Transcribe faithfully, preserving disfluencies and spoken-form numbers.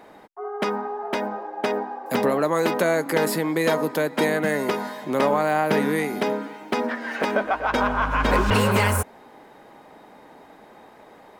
El problema de ustedes es que esa envidia que ustedes tienen no lo va a dejar de vivir. Envidia.